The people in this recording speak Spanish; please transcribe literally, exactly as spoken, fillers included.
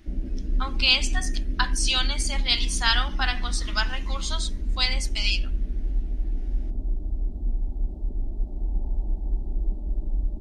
Aunque estas acciones se realizaron para conservar recursos, fue despedido.